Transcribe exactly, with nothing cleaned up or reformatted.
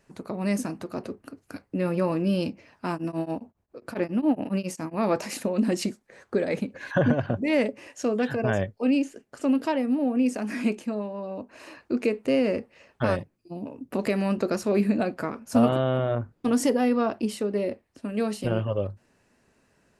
とかお姉さんとかとかのように、あの、彼のお兄さんは私と同じぐらいで、そう、だからはい。お兄さん、その彼もお兄さんの影響を受けて、あはい。の、ポケモンとかそういうなんか、その、あその世代は一緒で、その両親も、なるほど。